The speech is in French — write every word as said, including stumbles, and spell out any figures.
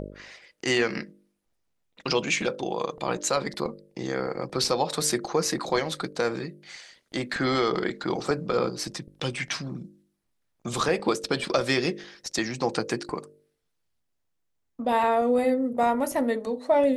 Et euh, aujourd'hui, je suis là pour euh, parler de ça avec toi et euh, un peu savoir, toi, c'est quoi ces croyances que tu avais et que, euh, et que en fait, bah, c'était pas du tout vrai, quoi. C'était pas du tout avéré, c'était juste dans ta tête, quoi. Bah ouais, bah moi ça m'est beaucoup arrivé